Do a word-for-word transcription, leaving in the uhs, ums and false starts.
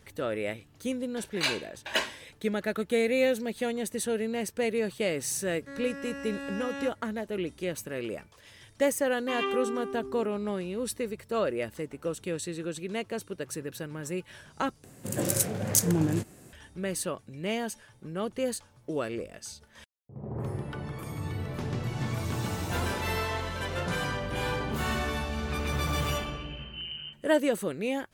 Βικτόρια, κίνδυνος πλημμύρας. Κύμα κακοκαιρίας με χιόνια στις ορεινές περιοχές πλήττει την νότιο-ανατολική Αυστραλία. Τέσσερα νέα κρούσματα κορονοϊού στη Βικτόρια. Θετικός και ο σύζυγος γυναίκας που ταξίδεψαν μαζί από... μέσω Νέας Νότιας Ουαλίας. Ραδιοφωνία